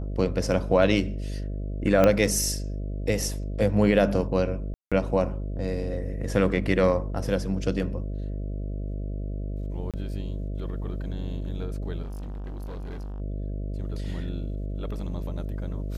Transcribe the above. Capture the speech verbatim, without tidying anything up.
puede empezar a jugar y, y la verdad que es, es, es muy grato poder volver a jugar. Eh, es algo que quiero hacer hace mucho tiempo. Oye, sí, yo recuerdo que en, en la escuela siempre te gustaba hacer eso. Siempre eres como el, la persona más fanática, ¿no?